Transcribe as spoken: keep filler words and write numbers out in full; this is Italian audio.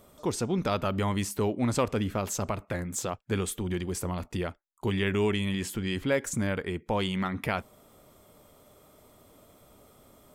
Scorsa puntata abbiamo visto una sorta di falsa partenza dello studio di questa malattia, con gli errori negli studi di Flexner e poi i mancati